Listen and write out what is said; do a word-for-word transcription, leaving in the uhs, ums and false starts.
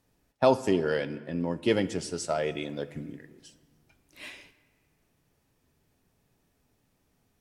healthier and, and more giving to society and their communities.